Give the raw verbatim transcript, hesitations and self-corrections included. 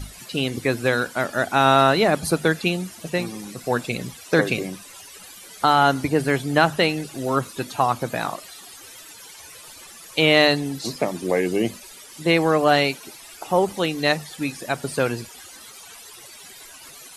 thirteen because they're uh, uh yeah episode thirteen I think mm. or fourteen thirteen, thirteen. Um, because there's nothing worth to talk about. And that sounds lazy. They were like, hopefully next week's episode is